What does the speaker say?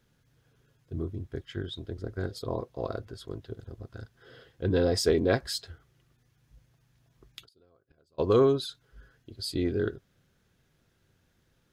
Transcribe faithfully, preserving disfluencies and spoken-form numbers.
the moving pictures and things like that. So I'll, I'll add this one to it. How about that? And then I say next. So now it has all those. You can see there